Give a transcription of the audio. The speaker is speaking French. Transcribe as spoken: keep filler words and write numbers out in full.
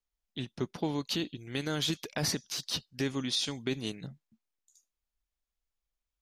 Il peut provoquer une méningite aseptique d'évolution bénigne.